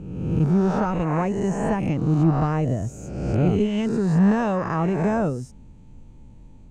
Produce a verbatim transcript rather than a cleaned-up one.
If you were shopping right this second, would you buy this? If the answer is no, out it goes.